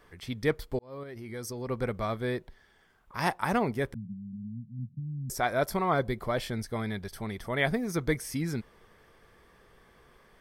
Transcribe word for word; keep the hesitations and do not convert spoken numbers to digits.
He dips below it. He goes a little bit above it. I, I don't get that. That's one of my big questions going into twenty twenty. I think this is a big season.